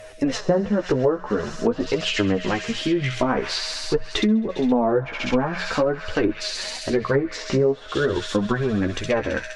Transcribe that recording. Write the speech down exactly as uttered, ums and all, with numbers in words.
In the center of the workroom was an instrument like a huge vise, with two large brass-colored plates and a great steel screw for bringing them together.